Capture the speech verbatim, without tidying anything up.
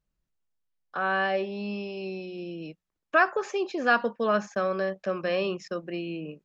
Aí, para conscientizar a população, né, também sobre